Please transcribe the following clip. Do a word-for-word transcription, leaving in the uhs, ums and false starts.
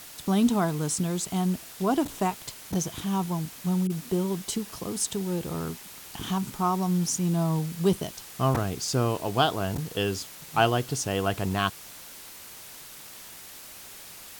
explain to our listeners, and what effect does it have when, when we build too close to it or have problems, you know, with it? All right. So a wetland is, I like to say, like a natural